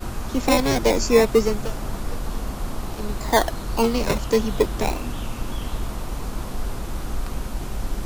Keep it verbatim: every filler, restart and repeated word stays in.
He found out that she represented him in court only after he broke down.